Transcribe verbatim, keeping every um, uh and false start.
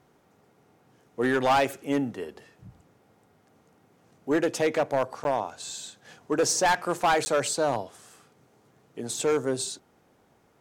where your life ended. We're to take up our cross. We're to sacrifice ourselves in service